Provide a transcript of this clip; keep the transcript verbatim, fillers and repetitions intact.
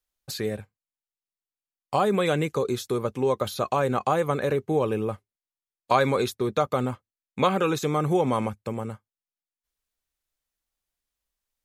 Asier. Aimo ja Niko istuivat luokassa aina aivan eri puolilla. Aimo istui takana, mahdollisimman huomaamattomana.